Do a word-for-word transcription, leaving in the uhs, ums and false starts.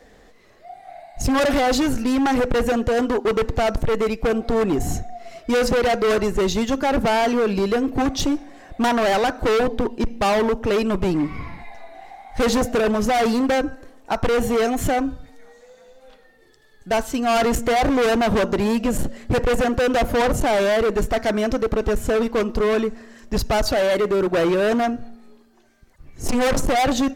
Senhor Regis Lima, representando o deputado Frederico Antunes, e os vereadores Egídio Carvalho, Lilian Cucci, Manuela Couto e Paulo Kleinubin. Registramos ainda a presença da senhora Esther Luana Rodrigues, representando a Força Aérea, Destacamento de Proteção e Controle do Espaço Aéreo de Uruguaiana, senhor Sérgio